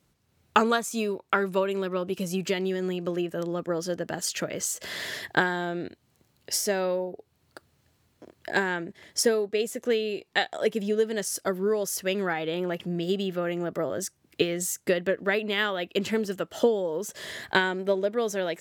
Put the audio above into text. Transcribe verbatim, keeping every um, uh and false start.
unless you are voting Liberal because you genuinely believe that the Liberals are the best choice. Um, so, um, so basically, uh, like if you live in a, a rural swing riding, like maybe voting Liberal is is good, but right now, like in terms of the polls, um, the Liberals are like